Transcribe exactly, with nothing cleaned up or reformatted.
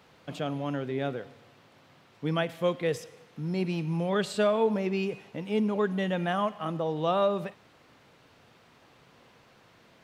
much on one or the other. We might focus maybe more so, maybe an inordinate amount on the love